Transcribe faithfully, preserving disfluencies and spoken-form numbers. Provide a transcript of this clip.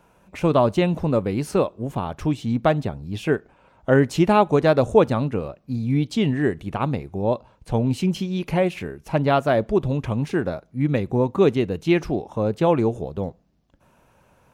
受到监控的维瑟无法出席颁奖仪式，而其他国家的获奖者已于近日抵达美国，从星期一开始参加在不同城市的与美国各界的接触和交流活动。